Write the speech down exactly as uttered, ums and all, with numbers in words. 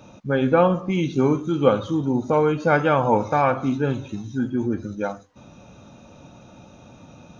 每当地球自转速度稍微下降后，大地震频次就会增加。